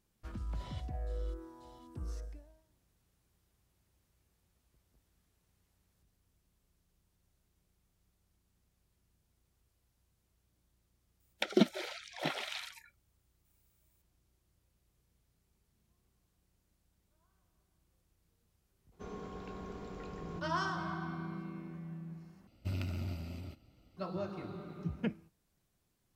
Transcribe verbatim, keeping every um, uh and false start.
Not working.